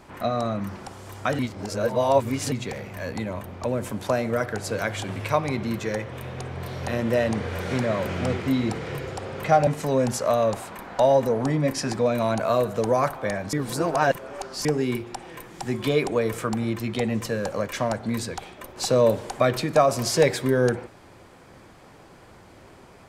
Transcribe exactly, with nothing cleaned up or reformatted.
Um, I D J, well, obviously D J. Uh, you know, I went from playing records to actually becoming a D J, and then you know, with the kind of influence of all the remixes going on of the rock bands, Brazil was really the gateway for me to get into electronic music. So by two thousand six, we were